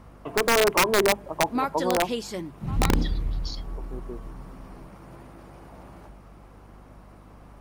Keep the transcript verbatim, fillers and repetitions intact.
Chỗ tôi có người chưa? À, có, Mark the location. Mark the location. Okay, okay.